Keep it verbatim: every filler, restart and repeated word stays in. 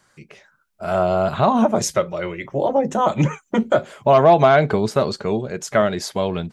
Uh, how have I spent my week? What have I done? Well, I rolled my ankle, so that was cool. It's currently swollen